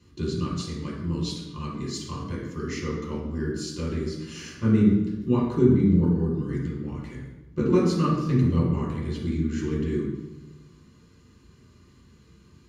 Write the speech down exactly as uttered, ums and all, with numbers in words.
Does not seem like the most obvious topic for a show called Weird Studies. I mean, what could be more ordinary than walking? But let's not think about walking as we usually do.